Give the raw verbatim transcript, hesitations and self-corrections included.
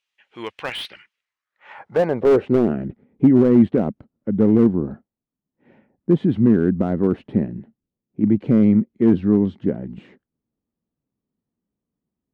who oppressed them. Then in verse nine, he raised up a deliverer. This is mirrored by verse ten. He became Israel's judge.